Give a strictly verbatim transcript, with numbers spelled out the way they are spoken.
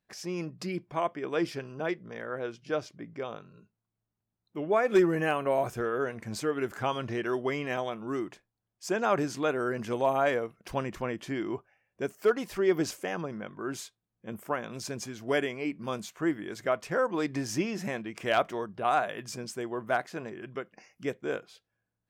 vaccine depopulation nightmare has just begun. The widely renowned author and conservative commentator Wayne Allen Root sent out his letter in July of twenty twenty-two that thirty-three of his family members and friends since his wedding eight months previous got terribly disease-handicapped or died since they were vaccinated. But get this,